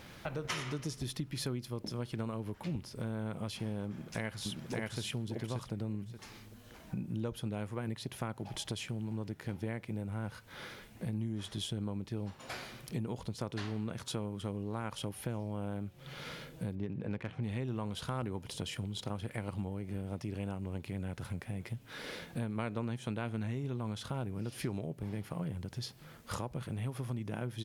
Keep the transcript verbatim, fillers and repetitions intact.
Ja, dat, is, dat is dus typisch zoiets wat, wat je dan overkomt. Uh, als je ergens, ergens station zit te wachten, dan loopt zo'n duif voorbij. En ik zit vaak op het station omdat ik werk in Den Haag. En nu is dus uh, momenteel in de ochtend staat de zon echt zo, zo laag, zo fel. Uh, uh, die, en dan krijg je een hele lange schaduw op het station. Dat is trouwens erg mooi. Ik uh, raad iedereen aan nog een keer naar te gaan kijken. Uh, maar dan heeft zo'n duif een hele lange schaduw. En dat viel me op. En ik denk van, oh ja, dat is grappig. En heel veel van die duiven